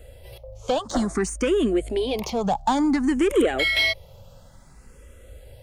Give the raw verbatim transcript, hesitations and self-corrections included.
Thank you for staying with me until the end of the video.